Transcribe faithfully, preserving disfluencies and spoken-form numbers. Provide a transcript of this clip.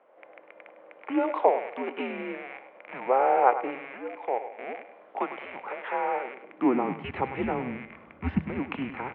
เรื่องของตัวเองหรือว่าเป็นเรื่องของคนที่อยู่ข้างๆตัวเราที่ทำให้เรารู้สึกไม่โอเคคะ